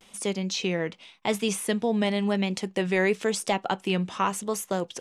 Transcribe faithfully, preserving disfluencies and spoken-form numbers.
stood and cheered as these simple men and women took the very first step up the impossible slopes